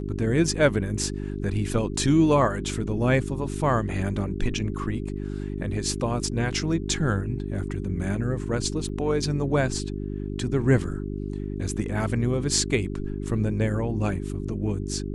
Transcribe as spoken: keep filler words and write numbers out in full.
but there is evidence that he felt too large for the life of a farmhand on Pigeon Creek, and his thoughts naturally turned, after the manner of restless boys in the West, to the river as the avenue of escape from the narrow life of the woods.